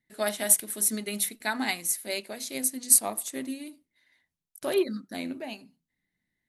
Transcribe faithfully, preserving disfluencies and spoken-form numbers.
que eu achasse que eu fosse me identificar mais. Foi aí que eu achei essa de software e tô indo, tá indo bem.